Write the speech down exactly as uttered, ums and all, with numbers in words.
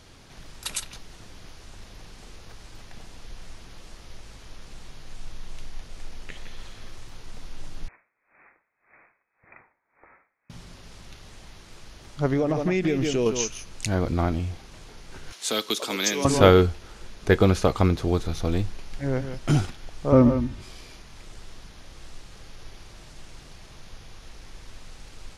Have you got enough mediums, George? Yeah, I got ninety. Circle's coming in. So they're gonna start coming towards us, Ollie. Yeah. um.